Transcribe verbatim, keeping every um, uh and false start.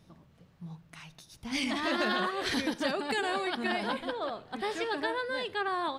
と思って、もう一回聞きたいな言っちゃおうかなもう一回そう私わからないから